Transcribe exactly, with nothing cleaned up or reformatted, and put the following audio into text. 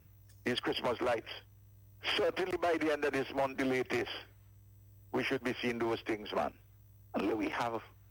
these Christmas lights. Certainly by the end of this month, the latest, we should be seeing those things, man. And we have